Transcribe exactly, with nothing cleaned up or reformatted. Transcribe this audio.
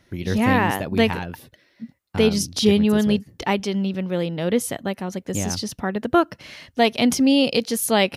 reader yeah, things that we like, have. They um, just genuinely, I didn't even really notice it. Like I was like, this yeah. is just part of the book. Like, and to me, it just like,